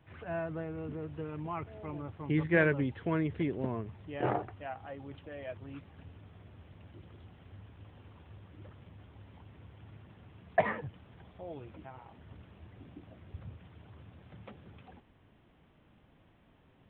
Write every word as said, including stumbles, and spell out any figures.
Uh, the, the, the marks from uh, from. He's got to be twenty feet long. Yeah, yeah, I would say at least. Holy cow!